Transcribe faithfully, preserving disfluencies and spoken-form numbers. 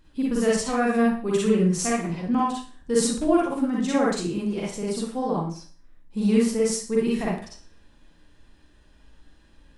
He possessed, however, which William the Second had not, the support of a majority in the Estates of Holland. He used this with effect.